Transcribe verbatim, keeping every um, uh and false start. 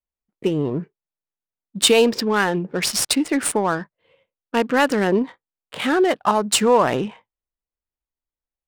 theme. James one, verses two through four. My brethren, count it all joy